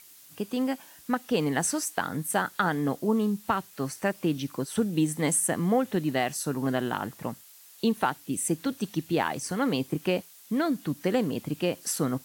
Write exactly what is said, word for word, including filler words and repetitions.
marketing, ma che nella sostanza hanno un impatto strategico sul business molto diverso l'uno dall'altro. Infatti, se tutti i K P I sono metriche, non tutte le metriche sono